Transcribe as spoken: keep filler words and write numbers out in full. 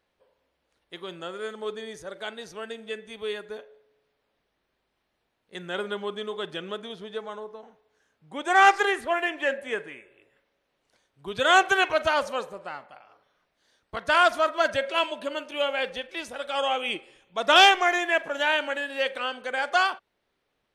એ કોઈ નરેન્દ્ર મોદીની સરકારની સ્વર્ણિમ જયંતિ ભાઈ હતી? એ નરેન્દ્ર મોદીનો કોઈ જન્મદિવસ ઉજવવાનો હતો? ગુજરાતની સ્વર્ણિમ જયંતિ હતી. ગુજરાતને પચાસ વર્ષ થતા હતા. પચાસ વર્ષમાં જેટલા મુખ્યમંત્રીઓ આવ્યા, જેટલી સરકારો આવી, બધાએ મળીને પ્રજાએ મળીને જે કામ કર્યા હતા